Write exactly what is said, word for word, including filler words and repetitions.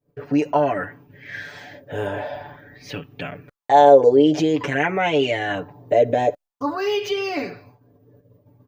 We are. Uh, so dumb. Uh, Luigi, can I have my, uh, bed back? Luigi!